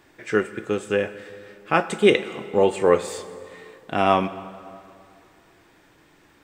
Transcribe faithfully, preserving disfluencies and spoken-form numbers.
because they're hard to get, Rolls-Royce. Um,